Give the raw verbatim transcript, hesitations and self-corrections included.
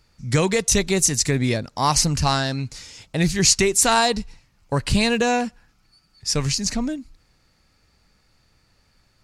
Go get tickets. It's going to be an awesome time. And if you're stateside or Canada, Silverstein's coming?